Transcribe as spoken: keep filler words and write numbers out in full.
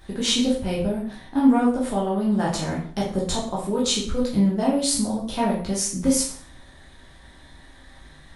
took a sheet of paper and wrote the following letter, at the top of which she put in very small characters this